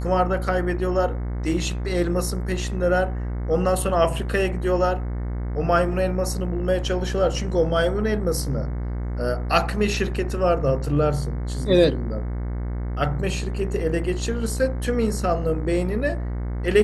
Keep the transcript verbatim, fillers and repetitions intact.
kumarda kaybediyorlar. Değişik bir elmasın peşindeler. Ondan sonra Afrika'ya gidiyorlar. O maymun elmasını bulmaya çalışıyorlar. Çünkü o maymun elmasını e, Acme şirketi vardı, hatırlarsın çizgi evet. filmden. Acme şirketi ele geçirirse tüm insanlığın beynini ele